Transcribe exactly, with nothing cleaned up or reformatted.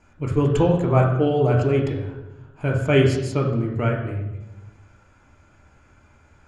But we'll talk about all that later, her face suddenly brightening.